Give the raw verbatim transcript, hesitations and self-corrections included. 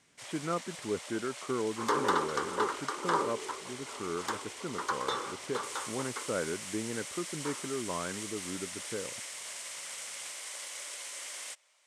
should not be twisted or curled in any way, but should point up with a curve like a scimitar, the tip, when excited, being in a perpendicular line with the root of the tail.